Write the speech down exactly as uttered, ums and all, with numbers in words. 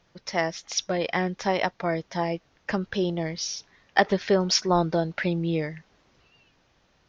Protests by anti-apartheid campaigners at the film's London premiere.